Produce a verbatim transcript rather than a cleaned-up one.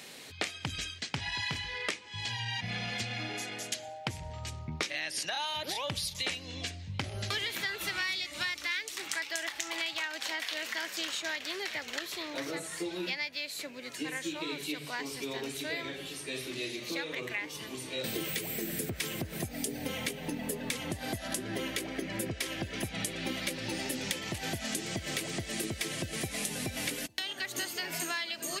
Уже станцевали два танца, в которых именно я участвую. Остался еще один, это гусеница. Я надеюсь, все будет хорошо, мы все классно станцуем. Все прекрасно. Только что станцевали гусеницу.